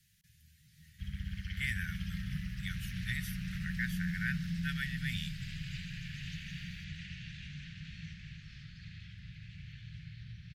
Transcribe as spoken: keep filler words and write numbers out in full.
Queda al damunt i al sud-est de la Casa Gran de Bellveí.